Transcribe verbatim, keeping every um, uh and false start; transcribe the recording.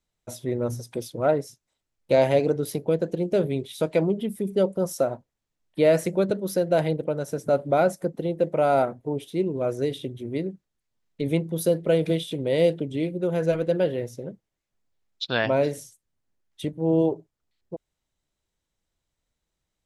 as finanças pessoais, que é a regra do cinquenta, trinta, vinte. Só que é muito difícil de alcançar, que é cinquenta por cento da renda para necessidade básica, trinta por cento para o estilo, lazer, estilo de vida, e vinte por cento para investimento, dívida ou reserva de emergência, né? Certo. Mas, tipo,